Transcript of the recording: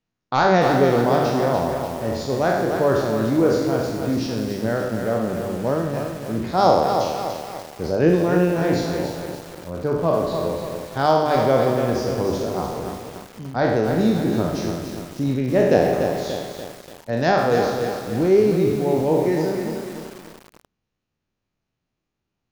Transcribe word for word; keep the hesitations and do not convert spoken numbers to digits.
I had to go to Montreal and select a course on the U S Constitution and the American government to learn in college, because I didn't learn it in high school. I went to a public school, how my government is supposed to operate. I had to leave the country to even get that course. And that was way before wokeism.